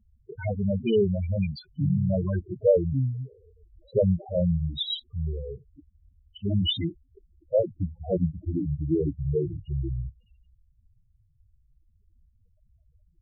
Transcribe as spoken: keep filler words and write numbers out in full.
have an idea in my head, even my life today, sometimes uh, leadership, I think having to put it into words and know what you're doing.